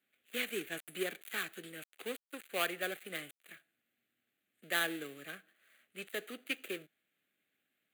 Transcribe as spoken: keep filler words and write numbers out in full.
e aveva sbirciato di nascosto fuori dalla finestra. Da allora dice a tutti che